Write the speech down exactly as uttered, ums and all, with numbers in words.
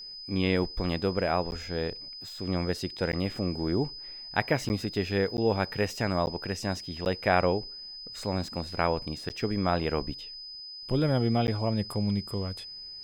nie je úplne dobré, alebo že sú v ňom veci, ktoré nefungujú. Aká si myslíte, že je úloha kresťanov alebo kresťanských lekárov v slovenskom zdravotníctve? Čo by mali robiť? Podľa mňa by mali hlavne komunikovať.